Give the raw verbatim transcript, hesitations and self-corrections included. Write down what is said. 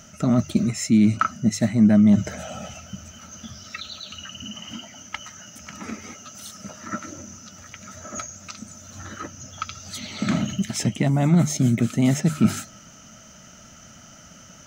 estão aqui nesse, nesse arrendamento. Essa aqui é a mais mansinha que eu tenho, essa aqui.